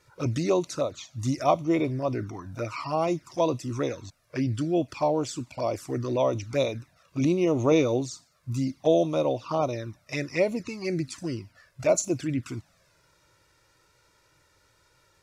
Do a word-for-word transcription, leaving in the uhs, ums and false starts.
A B L Touch, the upgraded motherboard, the high-quality rails, a dual power supply for the large bed, linear rails, the all-metal hot end, and everything in between. That's the three D print.